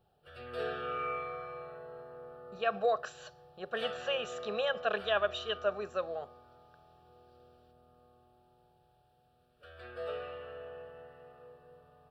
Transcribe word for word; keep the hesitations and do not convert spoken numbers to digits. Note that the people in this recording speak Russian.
Я бокс. Я полицейский. Ментор я вообще-то вызову.